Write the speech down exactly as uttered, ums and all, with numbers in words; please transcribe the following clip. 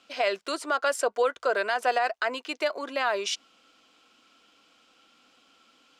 हेल्थूच म्हाका सपोर्ट करना जाल्यार आनी कितें उरलें आयुश्य